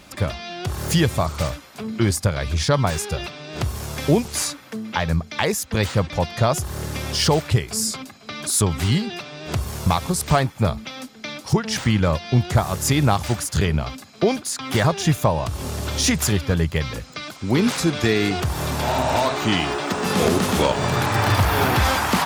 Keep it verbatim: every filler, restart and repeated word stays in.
vierfacher österreichischer Meister und einem Eisbrecher-Podcast Showcase sowie Markus Peintner, Kultspieler und K A C-Nachwuchstrainer und Gerhard Schiffauer, Schiedsrichterlegende. Win Today Hockey O'Clock.